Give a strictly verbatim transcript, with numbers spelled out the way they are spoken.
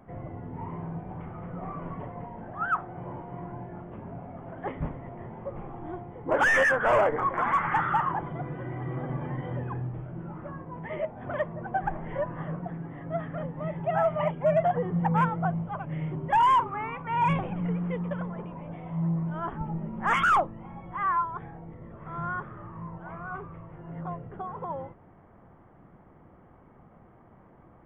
Давай. Kill me! Stop! I'm sorry. Don't leave me! You're gonna leave me. Uh, ow! Ow! Uh, uh, don't go.